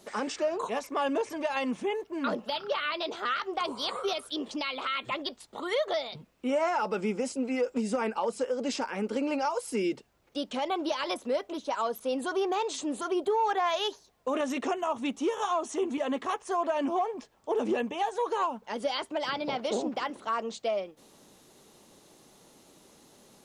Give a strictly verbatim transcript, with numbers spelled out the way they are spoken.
anstellen? Erstmal müssen wir einen finden. Und wenn wir einen haben, dann geben wir es ihm knallhart. Dann gibt's Prügel. Ja, yeah, aber wie wissen wir, wie so ein außerirdischer Eindringling aussieht? Die können wie alles Mögliche aussehen, so wie Menschen, so wie du oder ich. Oder sie können auch wie Tiere aussehen, wie eine Katze oder ein Hund. Oder wie ein Bär sogar. Also erstmal einen erwischen, dann Fragen stellen.